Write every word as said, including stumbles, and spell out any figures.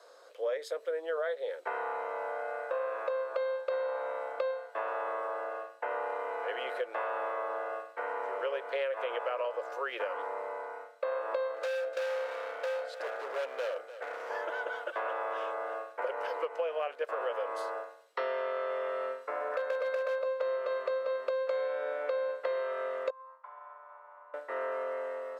Play something in your right hand. Maybe you can, if you're really panicking about all the freedom, stick to one note. but, but play a lot of different rhythms.